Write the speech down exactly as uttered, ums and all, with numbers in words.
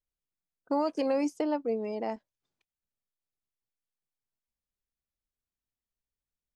¿Cómo que no viste la primera?